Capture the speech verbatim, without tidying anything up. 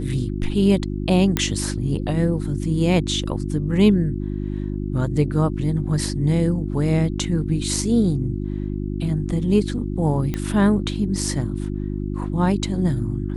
We peered anxiously over the edge of the brim, but the goblin was nowhere to be seen, and the little boy found himself quite alone.